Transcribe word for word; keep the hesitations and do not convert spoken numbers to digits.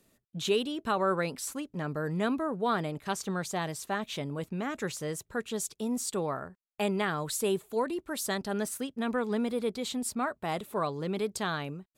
J D Power ranks Sleep Number number one in customer satisfaction with mattresses purchased in-store. And now, save forty percent on the Sleep Number Limited Edition Smart Bed for a limited time.